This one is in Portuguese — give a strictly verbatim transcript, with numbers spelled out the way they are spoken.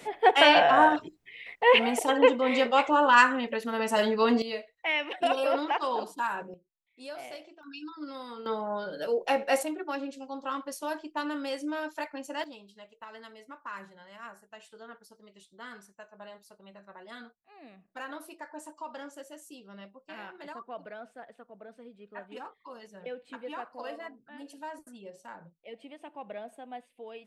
É, ah, mensagem de bom dia, bota o alarme pra te mandar mensagem de bom dia. É, E aí eu não tô, sabe? E eu sei que também no, no, no- é, é sempre bom a gente encontrar uma pessoa que tá na mesma frequência da gente, né? Que tá ali na mesma página, né? Ah, você tá estudando, a pessoa também tá estudando, você tá trabalhando, a pessoa também tá trabalhando, Hum. pra não ficar com essa cobrança excessiva, né? Porque é a Ah, melhor, essa cobrança, essa cobrança é ridícula, a viu? pior coisa. Eu A tive essa pior coisa é co- a mente vazia, sabe? Eu tive essa cobrança, mas foi